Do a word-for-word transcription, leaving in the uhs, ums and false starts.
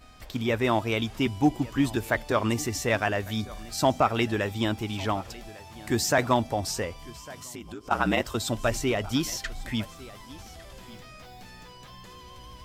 qu'il y avait en réalité beaucoup plus de facteurs nécessaires à la vie, sans parler de la vie intelligente, que Sagan pensait. Ces deux paramètres sont passés à dix, puis